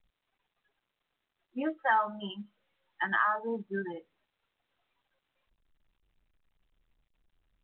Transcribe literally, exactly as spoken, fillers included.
You tell me, and I will do it.